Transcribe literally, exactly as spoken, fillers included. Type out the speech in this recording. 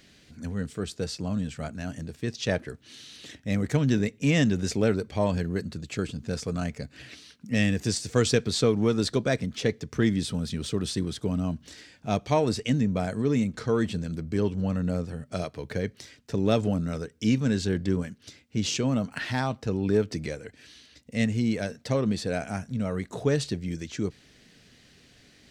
And we're in First Thessalonians right now, in the fifth chapter. And we're coming to the end of this letter that Paul had written to the church in Thessalonica. And if this is the first episode with us, go back and check the previous ones. You'll sort of see what's going on. Uh, Paul is ending by really encouraging them to build one another up, okay, to love one another, even as they're doing. He's showing them how to live together. And he uh, told them, he said, I, I, you know, I request of you that you